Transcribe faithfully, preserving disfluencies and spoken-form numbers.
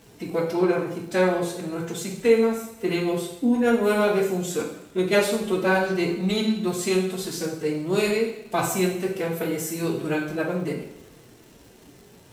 veinticuatro horas registrados en nuestros sistemas, tenemos una nueva defunción, lo que hace un total de mil doscientos sesenta y nueve pacientes que han fallecido durante la pandemia.